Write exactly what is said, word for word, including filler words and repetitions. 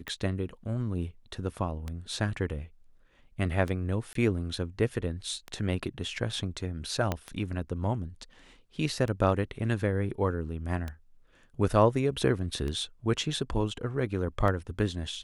extended only to the following Saturday, and having no feelings of diffidence to make it distressing to himself even at the moment, he set about it in a very orderly manner, with all the observances which he supposed a regular part of the business,